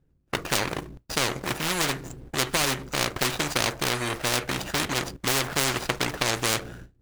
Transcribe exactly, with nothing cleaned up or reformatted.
Okay, so if you were, there are probably uh, patients out there who have had these treatments may have heard of something called the